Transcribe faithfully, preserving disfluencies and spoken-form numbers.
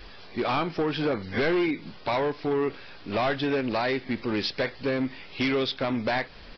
The armed forces are very powerful, larger than life. People respect them. Heroes come back.